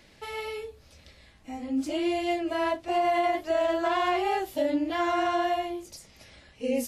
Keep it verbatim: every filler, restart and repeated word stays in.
And in that bed there lieth a knight, his